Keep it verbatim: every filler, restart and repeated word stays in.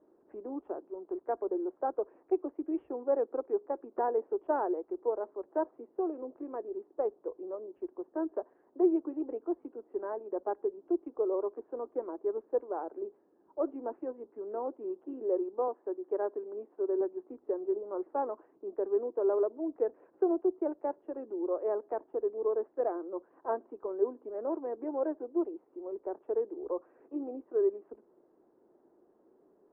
Fiducia, ha aggiunto il Capo dello Stato, che costituisce un vero e proprio capitale sociale che può rafforzarsi solo in un clima di rispetto, in ogni circostanza, degli equilibri costituzionali da parte di tutti coloro che sono chiamati ad osservarli. Oggi i mafiosi più noti, i killer, i boss, ha dichiarato il ministro della giustizia Angelino Alfano, intervenuto all'Aula Bunker, sono tutti al carcere duro e al carcere duro resteranno. Anzi, con le ultime norme abbiamo reso durissimo il carcere duro. Il ministro dell'istruzione